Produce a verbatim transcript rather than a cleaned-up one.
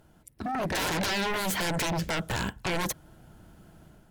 Oh my god, I always have dreams about that all the time.